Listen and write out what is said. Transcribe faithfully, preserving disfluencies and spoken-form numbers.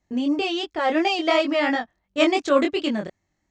നിന്റെ ഈ കരുണയില്ലായ്മയാണ് എന്നെ ചൊടിപ്പിക്കുന്നത്.